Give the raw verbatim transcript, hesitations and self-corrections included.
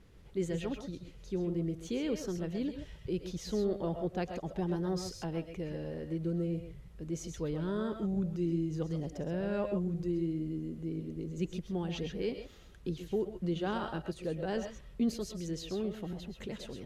Les agents qui, qui ont des métiers au sein de la ville et qui sont en contact en permanence avec euh, des données des citoyens ou des ordinateurs ou des, des, des équipements à gérer. Et il faut déjà, un postulat de base, une sensibilisation, une formation claire sur les